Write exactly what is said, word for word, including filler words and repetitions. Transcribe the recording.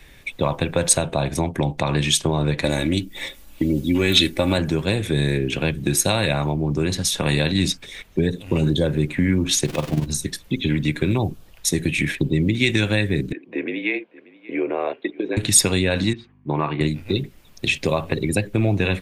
Je te rappelle pas de ça. Par exemple, on parlait justement avec un ami. Il me dit, ouais, j'ai pas mal de rêves et je rêve de ça et à un moment donné, ça se réalise. Peut-être qu'on l'a déjà vécu ou je sais pas comment ça s'explique. Je lui dis que non. C'est que tu fais des milliers de rêves et des, des milliers. Il y en a quelques-uns qui se réalisent dans la réalité et tu te rappelles exactement des rêves